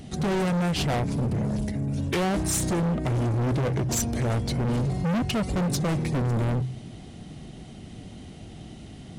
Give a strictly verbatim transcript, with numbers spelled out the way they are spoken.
Diana Scharfenberg, Ärztin, Ayurveda-Expertin, Mutter von zwei Kindern.